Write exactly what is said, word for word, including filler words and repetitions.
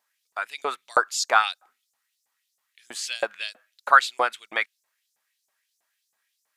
I think it was Bart Scott, who said that Carson Wentz would make